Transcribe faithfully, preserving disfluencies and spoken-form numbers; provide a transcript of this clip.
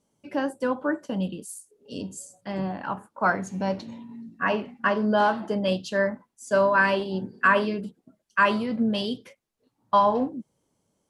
because the opportunities, it's uh, of course, but i i love the nature, so i i would i would make all